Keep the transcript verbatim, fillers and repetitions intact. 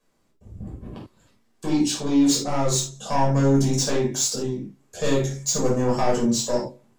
Beach leaves as Carmody takes the pig to a new hiding spot.